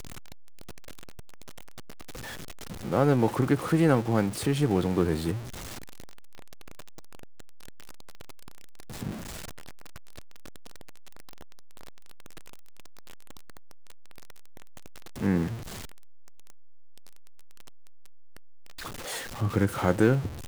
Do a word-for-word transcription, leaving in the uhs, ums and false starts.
나는 뭐 그렇게 크진 않고 한 칠십오 정도 되지. 음. 아, 그래, 가드?